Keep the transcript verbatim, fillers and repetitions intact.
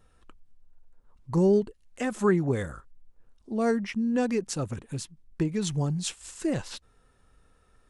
Gold everywhere, large nuggets of it as big as one's fist.